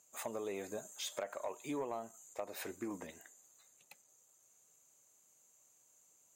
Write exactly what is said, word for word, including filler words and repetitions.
fan de leafde sprekke al iuwenlang ta de ferbilding.